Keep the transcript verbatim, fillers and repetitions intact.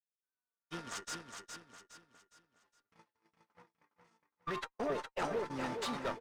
Mit hocherhobenen Tiger